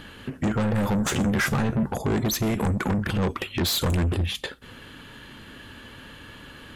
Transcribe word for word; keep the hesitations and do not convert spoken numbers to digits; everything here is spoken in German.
Überall herumfliegende Schwalben, ruhige See und unglaubliches Sonnenlicht.